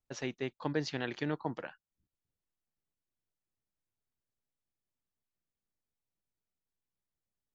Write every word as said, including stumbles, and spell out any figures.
aceite convencional que uno compra.